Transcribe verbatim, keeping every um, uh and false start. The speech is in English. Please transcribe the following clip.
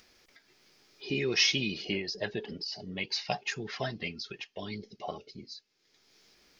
He or she hears evidence and makes factual findings which bind the parties.